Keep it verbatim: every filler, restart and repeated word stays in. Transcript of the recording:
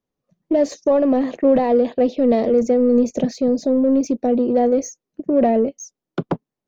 Las formas rurales regionales de administración son municipalidades rurales.